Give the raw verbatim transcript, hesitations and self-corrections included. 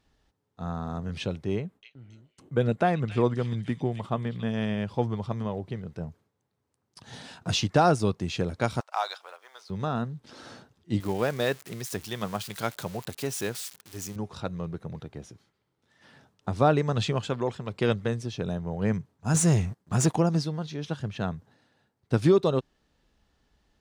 הממשלתי. בינתיים ממשלות גם הנפיקו מחמים, חוב במחמים ארוכים יותר. השיטה הזאת של לקחת אג"ח ולהביא מזומן, היא גורמת, אם מסתכלים על מה שנקרא כמות הכסף, לזינוק חד מאוד בכמות הכסף. אבל אם אנשים עכשיו לא הולכים לקרן פנסיה שלהם ואומרים, מה זה? מה זה כל המזומן שיש לכם שם? תביאו אותו,